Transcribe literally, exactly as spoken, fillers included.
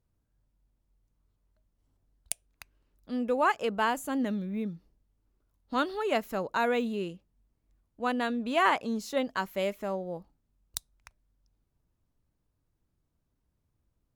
Ndowa ebaasa nam wim. Hɔn ho yɛ fɛw ara yie. Wɔnam bea a nhwiren afɛɛfɛw wɔ.